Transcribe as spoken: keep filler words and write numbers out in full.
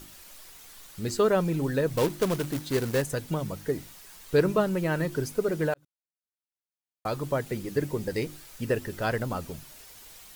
மிசோராமில் உள்ள பௌத்த மதத்தைச் சேர்ந்த சக்மா மக்கள் பெரும்பான்மையான கிறிஸ்தவர்களாக பாகுபாட்டை எதிர்கொண்டதே இதற்கு காரணமாகும்.